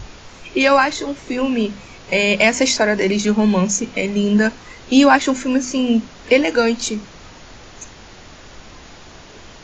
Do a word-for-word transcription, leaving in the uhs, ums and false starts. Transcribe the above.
E eu acho um filme, é, essa história deles de romance é linda. E eu acho um filme, assim, elegante.